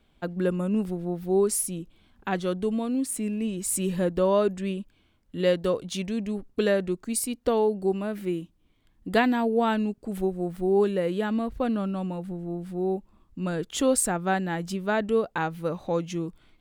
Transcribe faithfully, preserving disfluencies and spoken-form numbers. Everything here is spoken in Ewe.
agblemenu vovovowo si adzɔdomɔnu si li si he dɔwɔɖui le dziɖuɖu kple ɖokuisitɔwo gome vɛ. Ghana wɔa nuku vovovowo le yame ƒe nɔnɔme vovovowo me tso savana dzi va ɖo ave xɔdzo.